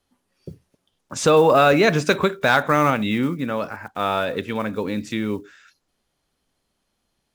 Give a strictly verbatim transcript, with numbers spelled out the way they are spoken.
So, uh, yeah, just a quick background on you, you know, uh, if you want to go into